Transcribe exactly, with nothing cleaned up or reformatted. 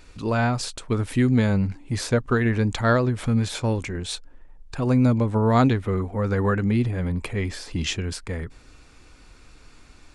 At last, with a few men, he separated entirely from his soldiers, telling them of a rendezvous where they were to meet him in case he should escape.